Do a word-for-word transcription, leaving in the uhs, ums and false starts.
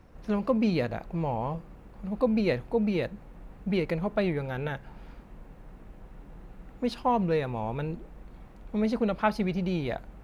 แล้วก็เบียดอ่ะคุณหมอเขาก็เบียดก็เบียดเบียดกันเข้าไปอยู่อย่างนั้นน่ะไม่ชอบเลยอ่ะหมอมันมันไม่ใช่คุณภาพชีวิตที่ดีอ่ะ